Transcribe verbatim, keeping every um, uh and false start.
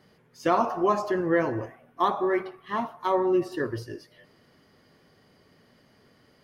South Western Railway operate half-hourly services